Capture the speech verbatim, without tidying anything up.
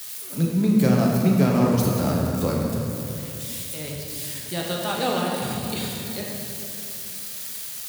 Minkään, minkään arvosta tämä toiminta? Ei. Ja tota, jollain...